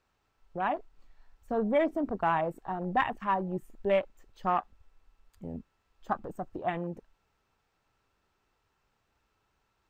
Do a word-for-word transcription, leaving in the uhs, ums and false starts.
right? So very simple, guys. Um, that's how you split, chop, you know, chop bits off the end.